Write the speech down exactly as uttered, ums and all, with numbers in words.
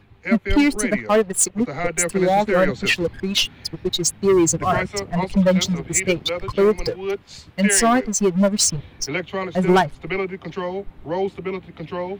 F M peers to the heart of its significance through all the artificial accretions with which his theories of art and the conventions of the stage clothed him, and saw it as he had never seen it, as life. Stability control, roll stability control,